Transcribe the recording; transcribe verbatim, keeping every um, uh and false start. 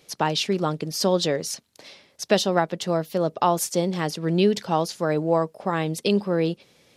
by Sri Lankan soldiers. Special Rapporteur Philip Alston has renewed calls for a war crimes inquiry.